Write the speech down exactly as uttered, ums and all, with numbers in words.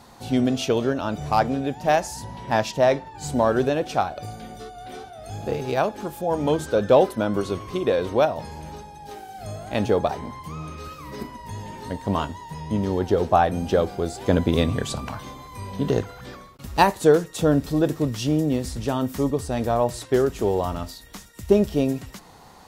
Human children on cognitive tests, hashtag smarter than a child. They outperform most adult members of PETA as well. And Joe Biden. I mean, come on, you knew a Joe Biden joke was going to be in here somewhere. You did. Actor turned political genius John Fugelsang got all spiritual on us, thinking